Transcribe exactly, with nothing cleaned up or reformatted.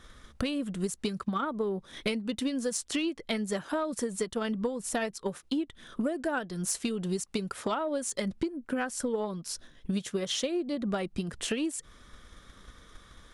Paved with pink marble, and between the street and the houses that lined both sides of it were gardens filled with pink flowers and pink grass lawns, which were shaded by pink trees